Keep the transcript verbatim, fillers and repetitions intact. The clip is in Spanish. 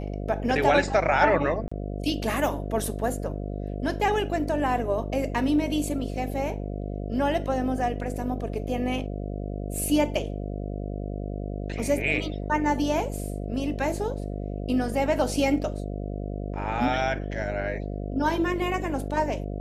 No igual está raro, ¿no? Sí, claro, por supuesto. No te hago el cuento largo. Eh, a mí me dice mi jefe, no le podemos dar el préstamo porque tiene siete. ¿Qué? O sea, este niño gana diez mil pesos y nos debe doscientos. Ah, caray. No hay manera que nos pague.